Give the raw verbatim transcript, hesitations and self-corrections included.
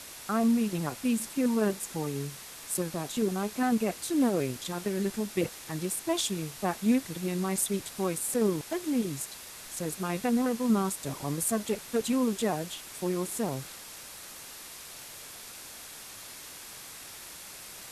I'm reading out these few words for you, so that you and I can get to know each other a little bit, and especially that you could hear my sweet voice. So, at least, says my venerable master on the subject, but you'll judge for yourself.